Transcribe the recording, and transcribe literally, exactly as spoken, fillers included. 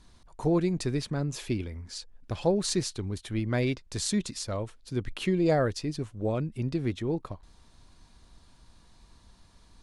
According to this man's feelings, the whole system was to be made to suit itself to the peculiarities of one individual car.